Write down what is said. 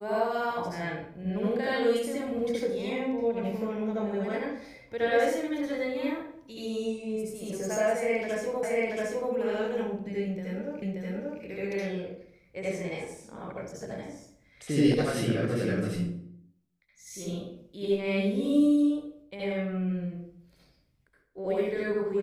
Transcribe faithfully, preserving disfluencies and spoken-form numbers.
jugaba, o sea, nunca lo hice mucho tiempo, ni fue nunca muy buena, pero a veces me entretenía y sí, se usaba ese clásico, ese clásico emulador de Nintendo, Nintendo, que creo que era el S N E S, no me acuerdo si es el S N E S. Sí, algo así, algo así, algo así. Sí, y allí, eh, o yo creo que